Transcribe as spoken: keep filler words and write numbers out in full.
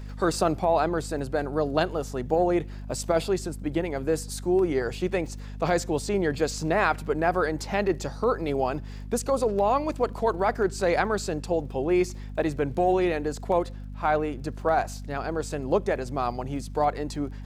Her son, Paul Emerson, has been relentlessly bullied, especially since the beginning of this school year. She thinks the high school senior just snapped, but never intended to hurt anyone. This goes along with what court records say Emerson told police, that he's been bullied and is, quote, highly depressed. Now, Emerson looked at his mom when he was brought into